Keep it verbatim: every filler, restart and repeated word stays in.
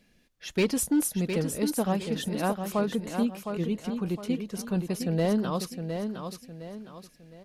Spätestens mit dem österreichischen Erbfolgekrieg geriet die Politik des konfessionellen Ausgleichs